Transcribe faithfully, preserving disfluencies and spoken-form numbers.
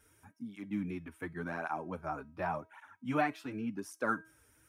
You do need to figure that out without a doubt. You actually need to start